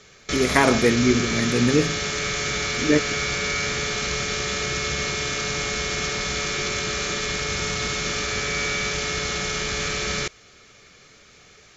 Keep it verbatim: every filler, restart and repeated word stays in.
y dejarte el libro, ¿me entendés?